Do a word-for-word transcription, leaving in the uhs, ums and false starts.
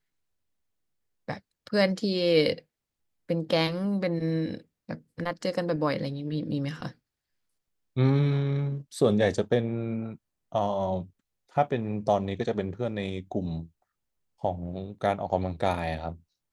แบบเพื่อนที่เป็นแก๊งเป็นแบบนัดเจอกันบ่อยๆอะไรอย่างนี้มีมีไหมคะอืมส่วนใหญ่จะเป็นเอ่อถ้าเป็นตอนนี้ก็จะเป็นเพื่อนในกลุ่มของการออกกำลังกายอะครับ